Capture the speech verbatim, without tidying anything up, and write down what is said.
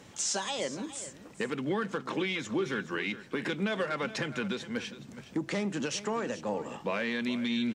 Science? If it weren't for Klee's wizardry, we could never have attempted this mission. You came to destroy the Golem. By any means